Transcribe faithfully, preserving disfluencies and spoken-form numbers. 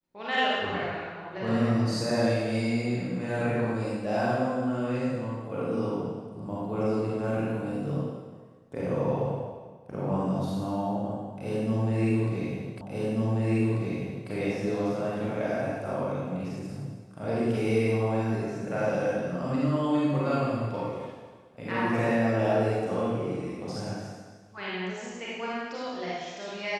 Una locura, Puede completamente. ser, a mí me, me la recomendaron una vez, no me acuerdo, no me acuerdo quién me la recomendó, pero, pero bueno, eso no, él no me dijo que, que había sido basada en hechos reales hasta ahora, como dices tú. A ver, ¿y qué más o menos de qué se trata? A ver, no, a mí no me importan los spoilers, a mí me Ah, gusta hablar de historia y de cosas así. bueno, entonces te cuento la historia